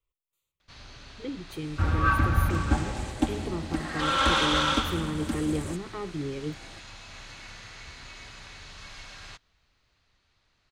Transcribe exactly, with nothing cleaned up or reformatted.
Nel dicembre dello stesso anno entrò a far parte della nazionale italiana avieri.